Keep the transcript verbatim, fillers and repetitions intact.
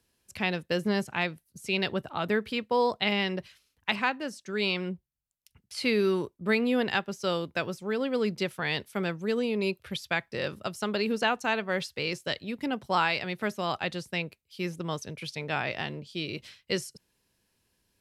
kind of business. I've seen it with other people. And I had this dream to bring you an episode that was really, really different from a really unique perspective of somebody who's outside of our space that you can apply. I mean, first of all, I just think he's the most interesting guy, and he is